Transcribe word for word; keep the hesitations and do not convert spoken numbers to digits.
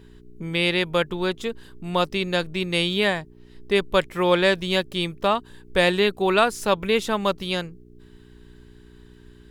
मेरे बटुए च मती नगदी नेईं ऐ ते पेट्रोलै दियां कीमतां पैह्‌लें कोला सभनें शा मतियां न।